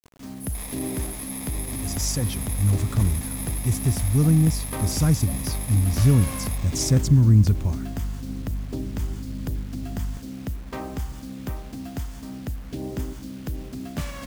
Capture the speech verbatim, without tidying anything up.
is essential in overcoming them. It's this willingness, decisiveness, and resilience that sets Marines apart.